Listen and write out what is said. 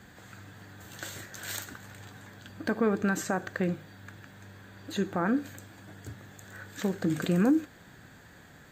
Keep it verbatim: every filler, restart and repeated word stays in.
Такой вот насадкой тюльпан, желтым кремом.